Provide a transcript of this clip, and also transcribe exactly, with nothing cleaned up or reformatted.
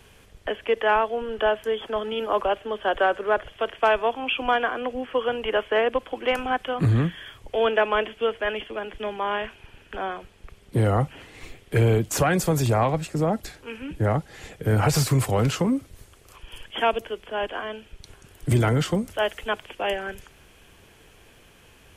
Es geht darum, dass ich noch nie einen Orgasmus hatte. Also du hattest vor zwei Wochen schon mal eine Anruferin, die dasselbe Problem hatte. Mhm. Und da meintest du, das wäre nicht so ganz normal. Na. Ja. Äh, zweiundzwanzig Jahre, habe ich gesagt. Mhm. Ja. Äh, hast du einen Freund schon? Ich habe zurzeit einen. Wie lange schon? Seit knapp zwei Jahren.